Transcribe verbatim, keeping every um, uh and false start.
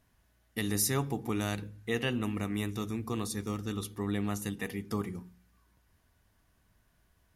El deseo popular era el nombramiento de un conocedor de los problemas del territorio.